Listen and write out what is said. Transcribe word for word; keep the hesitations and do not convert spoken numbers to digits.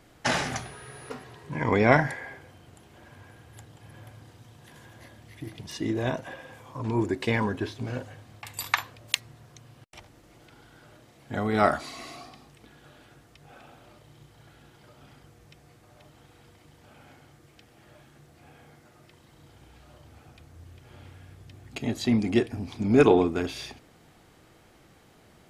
There we are. If you can see that. I'll move the camera just a minute. There we are. Can't seem to get in the middle of this.